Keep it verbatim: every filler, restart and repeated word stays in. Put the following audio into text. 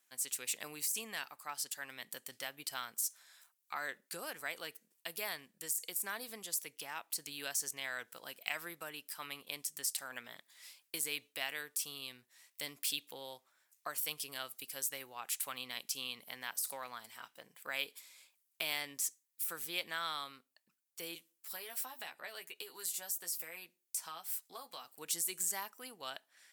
situation. And we've seen that across the tournament, that the debutantes are good, right? Like, again, this it's not even just the gap to the U S is narrowed, but like everybody coming into this tournament is a better team than people are thinking of because they watched twenty nineteen and that scoreline happened, right? And for Vietnam, they played a five back, right? Like, it was just this very tough low block, which is exactly what